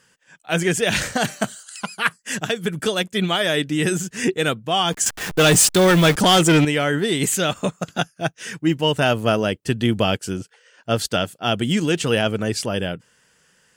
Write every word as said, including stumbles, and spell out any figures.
I was going to say, I've been collecting my ideas in a box that I store in my closet in the R V. So we both have uh, like to-do boxes of stuff. Uh, but you literally have a nice slide out.